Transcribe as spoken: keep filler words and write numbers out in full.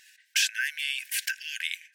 Przynajmniej w teorii.